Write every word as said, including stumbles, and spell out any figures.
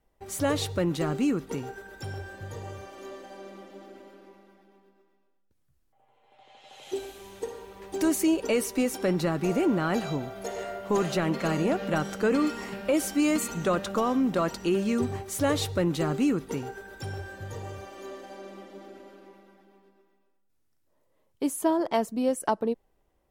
Slash Punjabi उत्ते तुसी S B S Punjabi दे नाल हो। होर जानकारियां प्राप्त करो S B S dot com dot A you slash Punjabi उत्ते। इस साल एस बी एस अपनी